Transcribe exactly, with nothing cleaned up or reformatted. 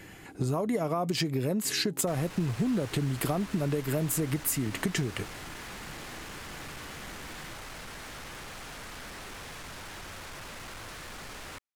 Saudi-arabische Grenzschützer hätten hunderte Migranten an der Grenze gezielt getötet.